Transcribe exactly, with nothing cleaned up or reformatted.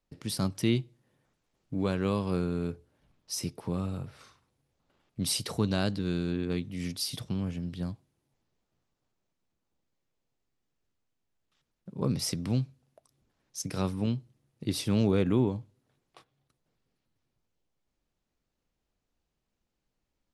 plus un thé, ou alors, euh, c'est quoi? Une citronnade euh, avec du jus de citron, moi, j'aime bien. Ouais, mais c'est bon, c'est grave bon. Et sinon, ouais, l'eau, hein.